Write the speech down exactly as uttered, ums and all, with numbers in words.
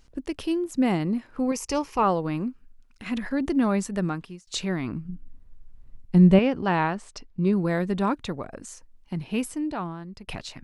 But the king's men, who were still following, had heard the noise of the monkeys cheering, and they at last knew where the doctor was, and hastened on to catch him.